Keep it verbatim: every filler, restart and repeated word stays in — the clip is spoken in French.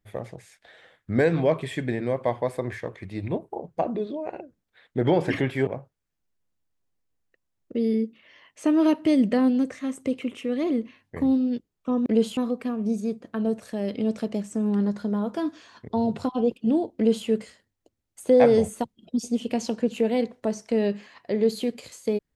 Enfin, ça, c'est- même moi qui suis béninois, parfois ça me choque. Je dis non, pas besoin. Mais bon, c'est culture, hein. Oui, ça me rappelle d'un autre aspect culturel Oui. quand, quand le sucre marocain visite un autre, euh, une autre personne ou un autre Marocain, on Mhm. prend avec nous le sucre. Ah C'est bon? ça a une signification culturelle parce que le sucre, c'est